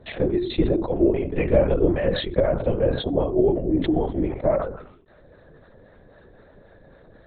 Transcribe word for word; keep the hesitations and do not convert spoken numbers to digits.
Era vestida como uma empregada doméstica atravessa uma rua muito movimentada.